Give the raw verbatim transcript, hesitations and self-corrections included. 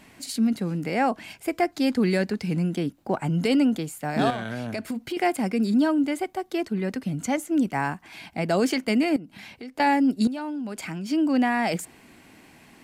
주시면 좋은데요. 세탁기에 돌려도 되는 게 있고 안 되는 게 있어요. 예. 그러니까 부피가 작은 인형들 세탁기에 돌려도 괜찮습니다. 넣으실 때는 일단 인형 뭐 장신구나